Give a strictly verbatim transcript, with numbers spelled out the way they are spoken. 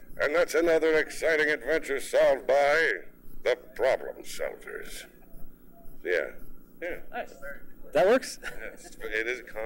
And that's another exciting adventure solved by the Problem Solvers. Yeah. Yeah. Nice. That works? Yes, it is.